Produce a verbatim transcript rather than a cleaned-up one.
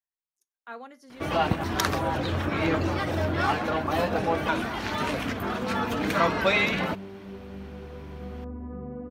I wanted to do something.